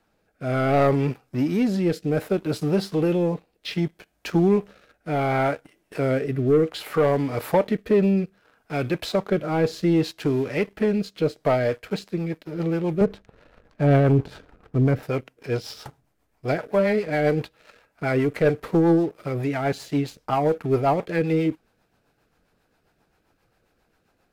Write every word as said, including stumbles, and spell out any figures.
Um, the easiest method is this little cheap tool. Uh, uh, it works from a forty pin uh, dip socket I Cs to eight pins just by twisting it a little bit. And the method is that way, and uh, you can pull uh, the I Cs out without any